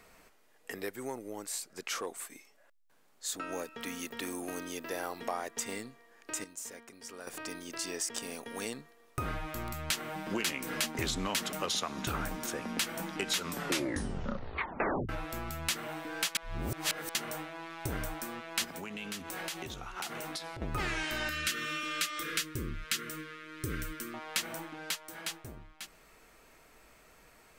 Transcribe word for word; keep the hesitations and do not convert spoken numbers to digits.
And everyone wants the trophy. So what do you do when you're down by ten? Ten seconds left and you just can't win? Winning is not a sometime thing. It's an all. Winning is a habit.